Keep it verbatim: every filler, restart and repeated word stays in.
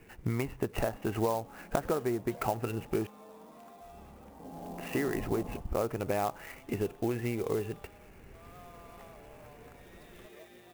missed the test as well. That's got to be a big confidence boost. The series we'd spoken about, is it Uzi or is it